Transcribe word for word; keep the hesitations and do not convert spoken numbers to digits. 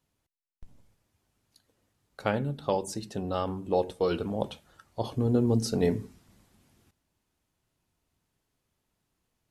Keiner traut sich, den Namen Lord Voldemort auch nur in den Mund zu nehmen.